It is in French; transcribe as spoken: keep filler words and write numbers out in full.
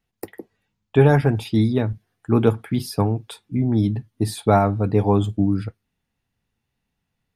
De la jeune fille, l'odeur puissante, humide et suave des roses rouges.